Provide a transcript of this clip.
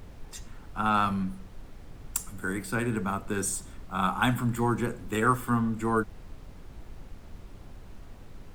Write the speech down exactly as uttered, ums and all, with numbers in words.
Um, I'm very excited about this. Uh, I'm from Georgia. They're from Georgia.